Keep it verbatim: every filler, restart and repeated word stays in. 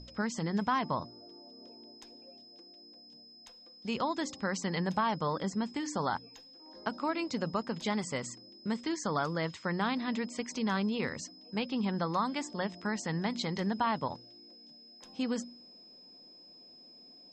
Person in the Bible. The oldest person in the Bible is Methuselah. According to the book of Genesis, Methuselah lived for nine hundred sixty-nine years, making him the longest-lived person mentioned in the Bible. He was